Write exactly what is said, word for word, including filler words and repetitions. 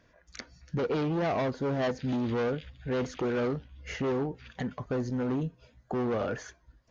The area also has beaver, red squirrel, shrew and occasionally cougars.